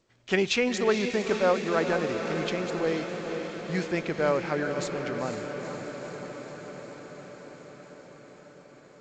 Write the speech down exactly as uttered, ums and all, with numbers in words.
Can he change the way you think about your identity? Can he change the way you think about how you're going to spend your money?